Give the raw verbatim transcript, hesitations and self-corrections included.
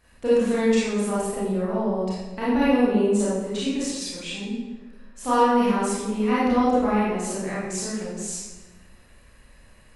Though the furniture was less than a year old, and by no means of the cheapest description, slovenly housekeeping had dulled the brightness of every surface.